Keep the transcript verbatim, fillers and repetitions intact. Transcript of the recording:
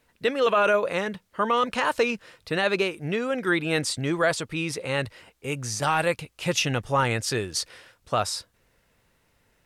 Demi Lovato and her mom, Kathy, to navigate new ingredients, new recipes, and exotic kitchen appliances. Plus,